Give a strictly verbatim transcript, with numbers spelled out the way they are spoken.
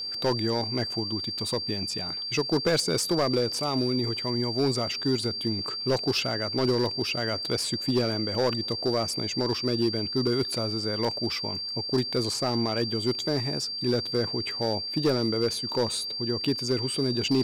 tagja megfordult itt a Szapiencián. És akkor persze ezt tovább lehet számolni, hogyha mi a vonzás körzetünk lakosságát, magyar lakosságát vesszük figyelembe, Hargita, Kovászna és Maros megyében kb. ötszázezer lakos van, akkor itt ez a szám már egy az ötvenhez, illetve hogyha figyelembe vesszük azt, hogy a kétezer-huszonegyes